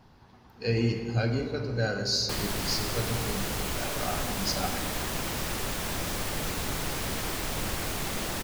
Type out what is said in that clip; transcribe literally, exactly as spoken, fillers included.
އެއީ ހަގީގަތުގައިވެސް ތިބި ސިފަތަކުން ހުއްޓައިފައިވާ މިސާލެއް